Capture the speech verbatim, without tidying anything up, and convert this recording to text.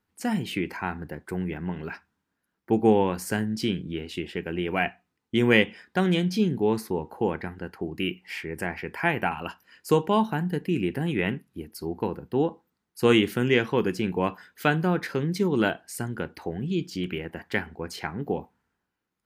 再续他们的中原梦了。不过三晋也许是个例外，因为当年晋国所扩张的土地实在是太大了，所包含的地理单元也足够的多，所以分裂后的晋国反倒成就了三个同一级别的战国强国。